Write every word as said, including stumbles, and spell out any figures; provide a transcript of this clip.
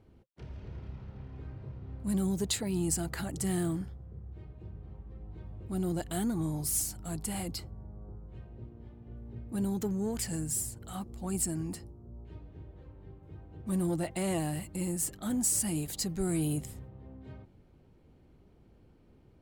When all the trees are cut down, when all the animals are dead, when all the waters are poisoned, when all the air is unsafe to breathe.